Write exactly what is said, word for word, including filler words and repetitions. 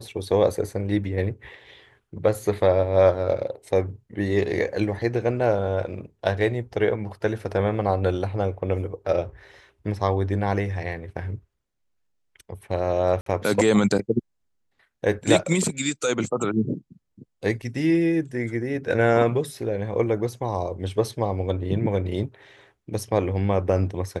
مصر وسواء اساسا ليبي يعني. بس ف ف بي... الوحيد غنى اغاني بطريقه مختلفه تماما عن اللي احنا كنا بنبقى متعودين عليها يعني فاهم. ف... آه، فبصراحه جامد. ليك لا. مين في الجديد طيب الفترة دي؟ الجديد الجديد انا بص يعني هقول لك بسمع، مش بسمع مغنيين مغنيين، بسمع اللي هم باند مثلا